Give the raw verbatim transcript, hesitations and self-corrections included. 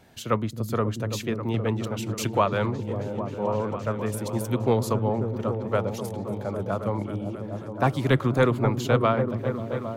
robić to, co robisz tak świetnie i będziesz naszym przykładem, bo naprawdę jesteś niezwykłą osobą, która odpowiada wszystkim tym kandydatom i takich rekruterów nam trzeba.